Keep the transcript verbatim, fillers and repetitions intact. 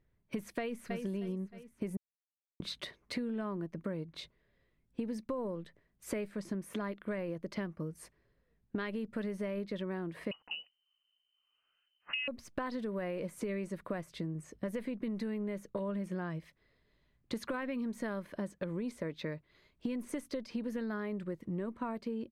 His face was lean, his neck too long at the bridge. He was bald, save for some slight grey at the temples. Maggie put his age at around fifty. Forbes batted away a series of questions, as if he'd been doing this all his life. Describing himself as a researcher, he insisted he was aligned with no party